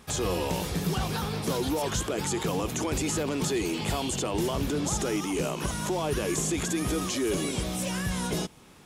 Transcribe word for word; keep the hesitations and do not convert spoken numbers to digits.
Tour. The rock spectacle of twenty seventeen comes to London Stadium, Friday sixteenth of June.